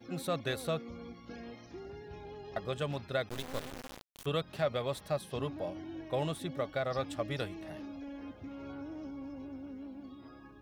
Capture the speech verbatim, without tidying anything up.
ଅଧିକାଂଶ ଦେଶ କାଗଜ ମୁଦ୍ରା ଗୁଡ଼ିକରେ ସୁରକ୍ଷା ବ୍ୟବସ୍ଥା ସ୍ୱରୂପ କୌଣସି ପ୍ରକାରର ଛବି ରହିଥାଏ ।